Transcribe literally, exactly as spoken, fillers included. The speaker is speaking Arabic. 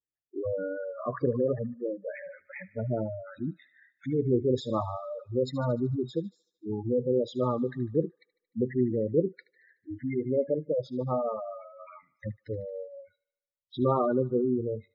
وأكثر أغنية بحب بحبها لي في أغنيتين الصراحة، أغنية اسمها بيت مكسب، وأغنية تانية اسمها موكينج بيرد موكينج بيرد وفي أغنية تالتة اسمها كانت اسمها أنا إيه